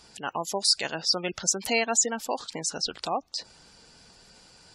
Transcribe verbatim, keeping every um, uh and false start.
av forskare som vill presentera sina forskningsresultat.